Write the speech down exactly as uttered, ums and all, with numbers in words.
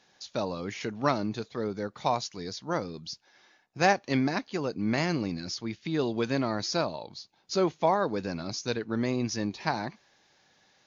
fellows should run to throw their costliest robes. That immaculate manliness we feel within ourselves; so far within us that it remains intact